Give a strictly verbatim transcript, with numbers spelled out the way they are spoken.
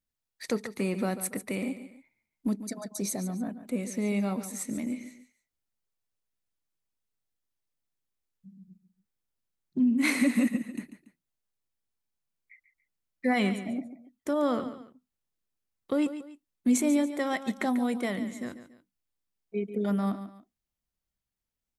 太くて分厚くて、もっちもちしたのがあって、それがおすすめです。うん。暗いですね。と、おい、店によってはイカも置いてあるんですよ。冷凍の。